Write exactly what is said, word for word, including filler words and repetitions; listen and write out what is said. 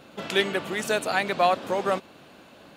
Klingende Presets eingebaut, Program